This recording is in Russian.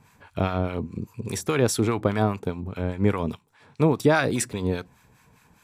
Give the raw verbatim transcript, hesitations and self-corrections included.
История с уже упомянутым Мироном. Ну вот я искренне